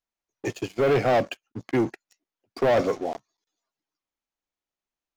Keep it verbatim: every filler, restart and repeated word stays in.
It is very hard to compute the private one.